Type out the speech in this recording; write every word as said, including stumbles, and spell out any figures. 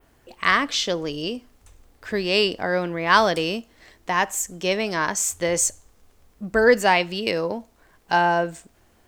actually create our own reality, that's giving us this bird's eye view of